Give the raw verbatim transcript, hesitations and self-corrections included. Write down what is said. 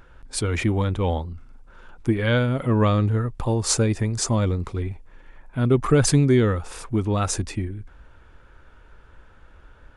So she went on, the air around her pulsating silently and oppressing the earth with lassitude.